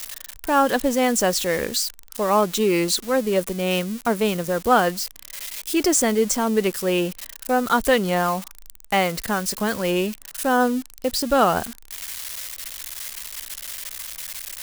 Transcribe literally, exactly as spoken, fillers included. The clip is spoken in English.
Proud of his ancestors, for all Jews worthy of the name are vain of their blood, he descended talmudically from Othniel, and consequently from Ipsaboa.